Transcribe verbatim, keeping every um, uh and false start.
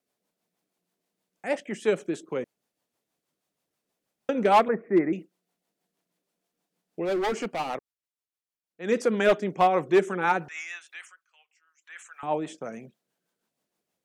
Ask yourself this question. Ungodly city where they worship idols, and it's a melting pot of different ideas, different cultures, different all these things.